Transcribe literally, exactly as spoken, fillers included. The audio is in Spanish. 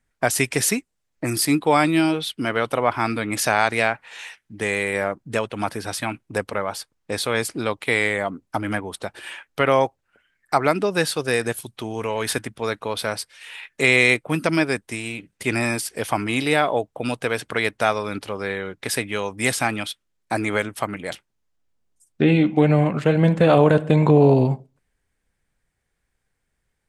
Así que sí, en cinco años me veo trabajando en esa área de, de automatización de pruebas. Eso es lo que um, a mí me gusta. Pero hablando de eso de, de futuro y ese tipo de cosas, eh, cuéntame de ti. ¿Tienes eh, familia o cómo te ves proyectado dentro de, qué sé yo, diez años a nivel familiar? Sí, bueno, realmente ahora tengo